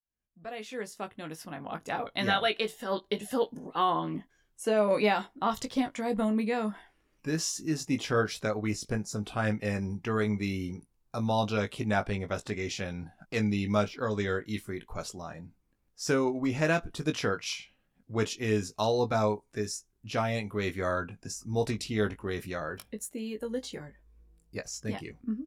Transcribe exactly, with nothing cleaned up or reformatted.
But I sure as fuck noticed when I walked out. And yeah. that, like, it felt, it felt wrong. So, yeah, off to Camp Drybone we go. This is the church that we spent some time in during the Amalja kidnapping investigation in the much earlier Ifrit quest line. So we head up to the church, which is all about this giant graveyard, this multi-tiered graveyard. It's the, the Lich Yard. Yes, thank yeah. you. Mm-hmm.